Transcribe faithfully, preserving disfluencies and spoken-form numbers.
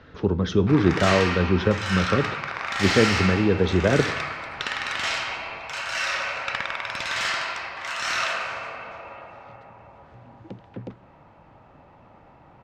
Formació musical de Josep Massot, Vicenç Maria de Gibert,